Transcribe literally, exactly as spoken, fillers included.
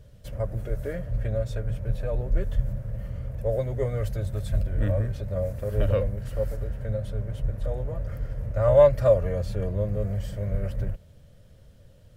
ფაკულტეტი ფინანსების სპეციალობით. ოღონდ უკვე უნივერსიტეტის დოცენტი ვიყავ, ესე დავამთავრე ეკონომიკის ფაკულტეტის ფინანსების სპეციალობა. დავამთავრე ასე ლონდონის უნივერსიტეტში.